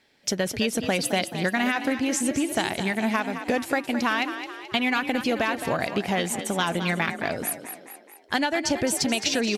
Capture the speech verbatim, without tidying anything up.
to this pizza place that you're going to have three pieces of pizza and you're going to have a good freaking time and you're not going to feel bad for it because it's allowed in your macros. Another tip is to make sure you